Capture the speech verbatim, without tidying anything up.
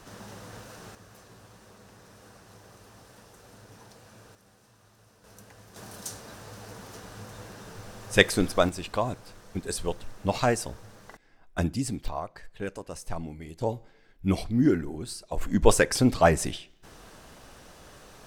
sechsundzwanzig Grad und es wird noch heißer. An diesem Tag klettert das Thermometer noch mühelos auf über sechsunddreißig.